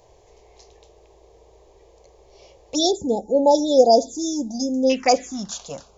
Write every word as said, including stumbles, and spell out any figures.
песня у моей россии длинные косички.